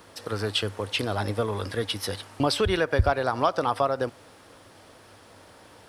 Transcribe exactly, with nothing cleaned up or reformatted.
unsprezece porcine la nivelul întregii țări. Măsurile pe care le-am luat, în afară de